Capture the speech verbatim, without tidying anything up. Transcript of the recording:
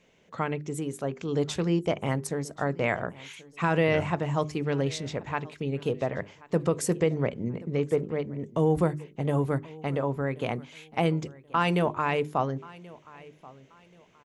chronic disease. Like literally the answers are there. How to yeah. have a healthy relationship, how to communicate better. The books have been written. They've been written over and over and over again. And I know I fall in